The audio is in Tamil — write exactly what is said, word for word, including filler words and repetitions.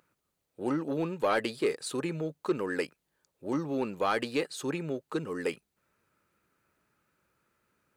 உள்ஊன் வாடிய சுரிமூக்கு நொள்ளை உள்ஊன் வாடிய சுரிமூக்கு நொள்ளை.